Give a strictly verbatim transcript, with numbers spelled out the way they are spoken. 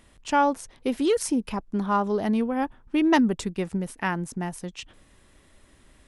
Charles, if you see Captain Harville anywhere, remember to give Miss Anne's message.